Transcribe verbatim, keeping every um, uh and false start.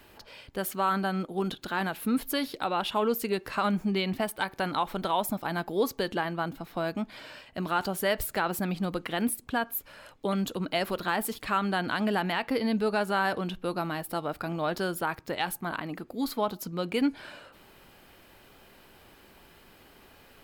Das waren dann rund dreihundertfünfzig, aber Schaulustige konnten den Festakt dann auch von draußen auf einer Großbildleinwand verfolgen. Im Rathaus selbst gab es nämlich nur begrenzt Platz und um elf Uhr dreißig kam dann Angela Merkel in den Bürgersaal und Bürgermeister Wolfgang Nolte sagte erstmal einige Grußworte zu Beginn.